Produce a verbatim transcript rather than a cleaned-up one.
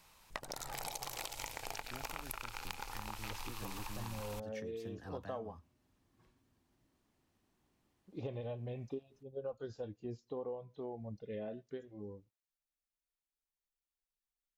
Es Ottawa. Generalmente tienden a pensar que es Toronto o Montreal, pero